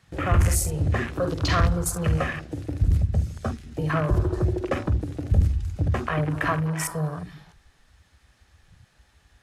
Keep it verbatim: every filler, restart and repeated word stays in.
Prophecy, for the time is near. Behold, I am coming soon.